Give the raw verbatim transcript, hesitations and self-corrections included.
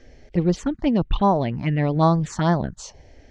There was something appalling in their long silence.